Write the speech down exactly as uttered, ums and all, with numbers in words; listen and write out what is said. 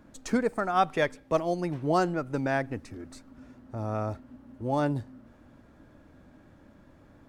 Two different objects, but only one of the magnitudes. Uh, one